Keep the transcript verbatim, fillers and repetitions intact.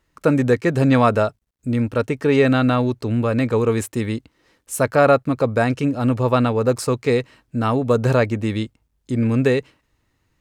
ತಂದಿದ್ದಕ್ಕೆ ಧನ್ಯವಾದ. ನಿಮ್ ಪ್ರತಿಕ್ರಿಯೆನ ನಾವು ತುಂಬಾನೇ ಗೌರವಿಸ್ತೀವಿ. ಸಕಾರಾತ್ಮಕ ಬ್ಯಾಂಕಿಂಗ್ ಅನುಭವನ ಒದಗ್ಸೋಕೆ ನಾವು ಬದ್ಧರಾಗಿದ್ದೀವಿ. ಇನ್ಮುಂದೆ